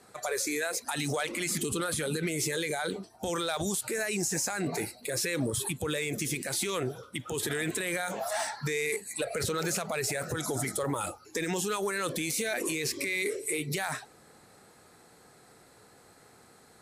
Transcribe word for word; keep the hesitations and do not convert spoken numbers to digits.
Aparecidas, al igual que el Instituto Nacional de Medicina Legal, por la búsqueda incesante que hacemos y por la identificación y posterior entrega de las personas desaparecidas por el conflicto armado. Tenemos una buena noticia y es que eh, ya